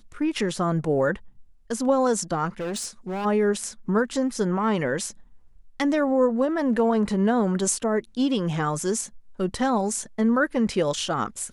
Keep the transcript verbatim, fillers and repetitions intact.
preachers on board, as well as doctors, lawyers, merchants, and miners, and there were women going to Nome to start eating houses, hotels, and mercantile shops.